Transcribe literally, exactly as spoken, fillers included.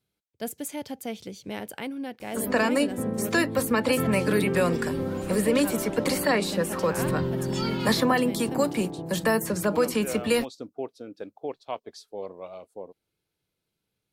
Dass bisher tatsächlich mehr als hundert Geiseln freigelassen wurden. Стоит посмотреть на игру ребенка. Вы заметите потрясающее сходство. Наши маленькие копии нуждаются в заботе и тепле.